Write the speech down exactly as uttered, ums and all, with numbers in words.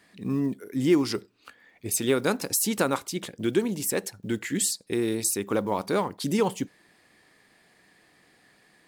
n- liées au jeu. Et Celiodent cite un article de deux mille dix-sept de Cus et ses collaborateurs qui dit en